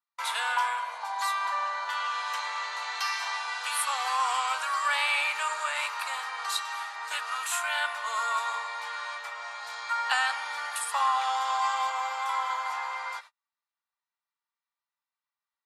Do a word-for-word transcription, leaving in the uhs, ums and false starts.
turns before the rain awakens. It will tremble and fall.